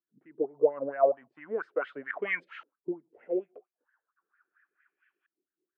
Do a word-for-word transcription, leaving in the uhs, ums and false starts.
people who go on reality T V, especially the queens, who take